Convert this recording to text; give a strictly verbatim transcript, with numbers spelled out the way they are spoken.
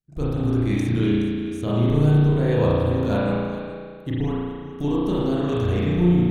പത്തൊമ്പത് കേസുകളിൽ സമീപകാലത്തുണ്ടായ വർധന കാരണം ഇപ്പോൾ പുറത്തിറങ്ങാനുള്ള ധൈര്യം പോലും